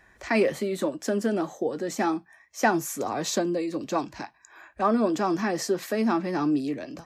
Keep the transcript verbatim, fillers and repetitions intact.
它也是一种真正的活着像向死而生的一种状态，然后那种状态是非常非常迷人的。